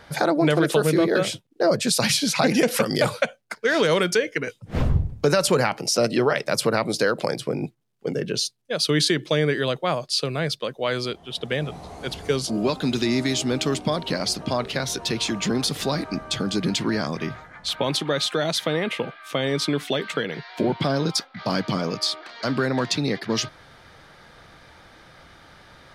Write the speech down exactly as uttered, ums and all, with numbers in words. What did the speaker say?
I've had a one twenty for a few years. That? No, it just I just hide it from you. Clearly, I would have taken it. But that's what happens. That you're right. That's what happens to airplanes when when they just yeah. So you see a plane that you're like, wow, it's so nice, but like, why is it just abandoned? It's because welcome to the Aviation Mentors Podcast, the podcast that takes your dreams of flight and turns it into reality. Sponsored by Strass Financial, financing your flight training for pilots by pilots. I'm Brandon Martini at Commercial.